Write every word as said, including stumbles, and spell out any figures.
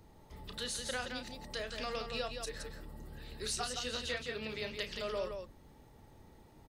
Bo to jest strażnik technologii obcych. Już ale się zaciąłem, kiedy mówiłem technologii.